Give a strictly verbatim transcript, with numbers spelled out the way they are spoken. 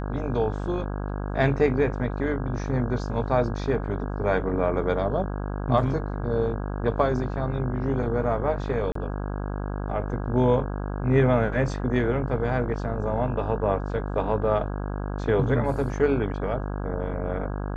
Windows'u entegre etmek gibi bir düşünebilirsin. O tarz bir şey yapıyorduk driverlarla beraber. Hı-hı. Artık e, yapay zekanın gücüyle beraber şey oldu. Artık bu Nirvana'ya çıktı diyebilirim. Tabii her geçen zaman daha da artacak, daha da şey olacak. Hı-hı. Ama tabii şöyle de bir şey var. Ee,